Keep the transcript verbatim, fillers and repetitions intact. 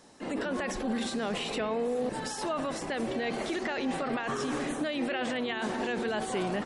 Kontakt z publicznością, słowo wstępne, kilka informacji, no i wrażenia rewelacyjne.